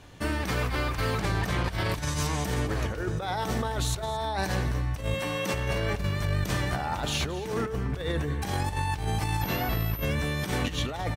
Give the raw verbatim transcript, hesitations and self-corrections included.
With her by my side, I sure look better, just like